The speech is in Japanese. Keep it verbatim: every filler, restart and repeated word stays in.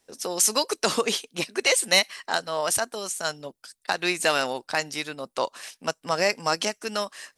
そう、すごく遠い、逆ですね。あの、佐藤さんの軽井沢を感じるのと、ま、真逆真逆の